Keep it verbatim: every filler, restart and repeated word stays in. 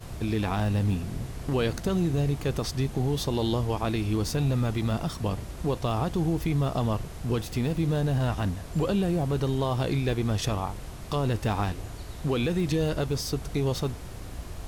للعالمين، ويقتضي ذلك تصديقه صلى الله عليه وسلم بما أخبر، وطاعته فيما أمر، واجتناب ما نهى عنه، وألا يعبد الله إلا بما شرع. قال تعالى: والذي جاء بالصدق وصدق